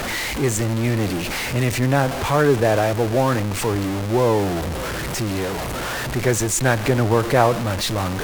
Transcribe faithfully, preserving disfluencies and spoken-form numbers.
is in unity. And if you're not part of that, I have a warning for you. Woe to you. Because it's not going to work out much longer.